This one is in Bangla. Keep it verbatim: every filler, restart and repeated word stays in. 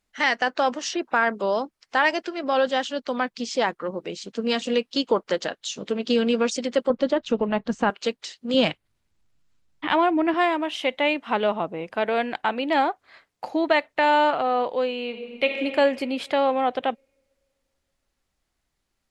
হ্যাঁ, তা তো অবশ্যই পারবো। তার আগে তুমি বলো যে আসলে তোমার কিসে আগ্রহ বেশি, তুমি আসলে কি করতে চাচ্ছো? তুমি কি ইউনিভার্সিটিতে পড়তে চাচ্ছো কোনো একটা সাবজেক্ট নিয়ে? আমার মনে হয় আমার সেটাই ভালো হবে, কারণ আমি না খুব একটা আহ, ওই টেকনিক্যাল জিনিসটাও আমার অতটা